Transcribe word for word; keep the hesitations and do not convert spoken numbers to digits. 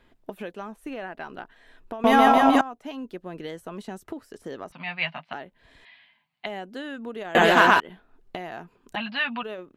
och försökt lansera det till andra. Om jag, om jag tänker på en grej som känns positiv, som jag vet att så här, eh, du borde göra det här. Eh, eller du borde